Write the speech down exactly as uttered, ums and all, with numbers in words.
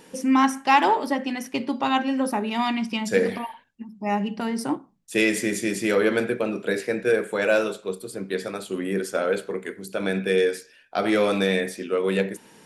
es más caro, o sea, tienes que tú pagarles los aviones, tienes Sí. que tú pagar el hospedaje y todo eso. Sí, sí, sí, sí. Obviamente cuando traes gente de fuera, los costos empiezan a subir, ¿sabes? Porque justamente es aviones y luego ya que